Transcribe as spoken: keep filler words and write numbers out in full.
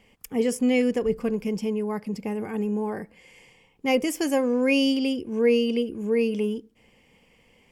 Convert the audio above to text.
I just knew that we couldn't continue working together anymore. Now, this was a really, really, really